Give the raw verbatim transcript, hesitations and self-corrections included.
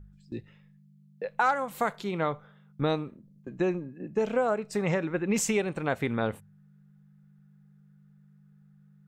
I don't fucking know. Men det, det rör inte så in i helvete. Ni ser inte den här filmen.